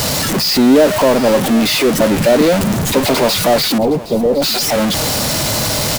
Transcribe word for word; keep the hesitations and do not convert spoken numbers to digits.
Si hi ha acord de la comissió paritària, totes les parts negociadores estaran